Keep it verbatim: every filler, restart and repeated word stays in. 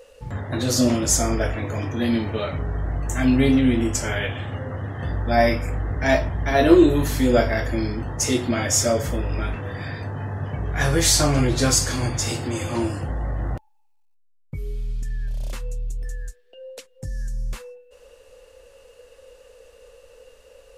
I just don't want to sound like I'm complaining, but I'm really really tired. Like I I don't even feel like I can take myself home. I, I wish someone would just come and take me home.